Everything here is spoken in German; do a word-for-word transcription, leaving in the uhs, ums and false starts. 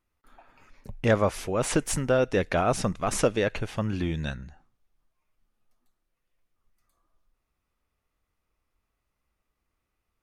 Er war Vorsitzender der Gas- und Wasserwerke von Lünen.